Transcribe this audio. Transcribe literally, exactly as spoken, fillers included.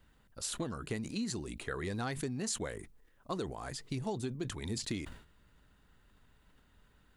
A swimmer can easily carry a knife in this way. Otherwise, he holds it between his teeth.